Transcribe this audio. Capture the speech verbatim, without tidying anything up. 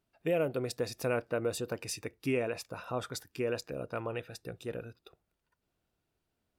vieraantumista ja sitten se näyttää myös jotakin siitä kielestä, hauskasta kielestä, jolla tämä manifesti on kirjoitettu.